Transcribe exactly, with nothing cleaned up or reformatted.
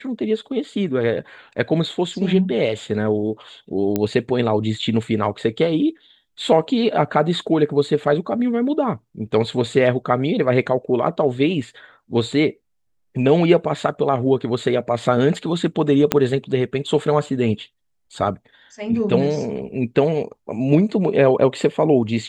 não teria se conhecido. É, é como se fosse um Sim. G P S, né? O, o, você põe lá o destino final que você quer ir, só que a cada escolha que você faz, o caminho vai mudar. Então, se você erra o caminho, ele vai recalcular, talvez você não ia passar pela rua que você ia passar antes, que você poderia, por exemplo, de repente sofrer um acidente, sabe? Sem Então, dúvidas. então muito é, o é o que você falou, o